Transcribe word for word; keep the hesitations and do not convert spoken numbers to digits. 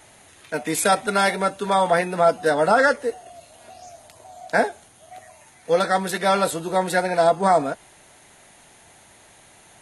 තිස්ස අත්තනායක මහත්මයාව මහින්ද මහත්තයා වඩාගත්තේ ඈ කොළ කමිස ගාවලා සුදු කමිස අරගෙන ආපුවාම